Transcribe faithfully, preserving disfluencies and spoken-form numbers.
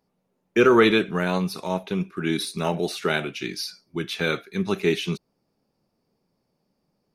Iterated rounds often produce novel strategies, which have implications